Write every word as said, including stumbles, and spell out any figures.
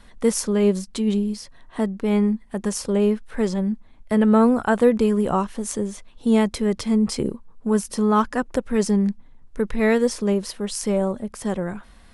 the slave's duties had been at the slave prison, and among other daily offices he had to attend to was to lock up the prison, prepare the slaves for sale, et cetera.